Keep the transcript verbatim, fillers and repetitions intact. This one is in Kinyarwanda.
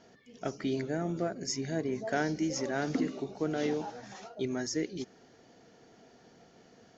akwiye ingamba zihariye kandi zirambye kuko nayo imaze igihe